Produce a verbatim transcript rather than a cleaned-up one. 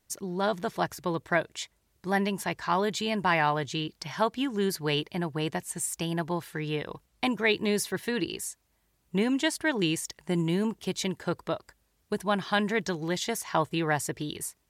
love the flexible approach, blending psychology and biology to help you lose weight in a way that's sustainable for you. And great news for foodies. Noom just released the Noom Kitchen Cookbook with one hundred delicious healthy recipes.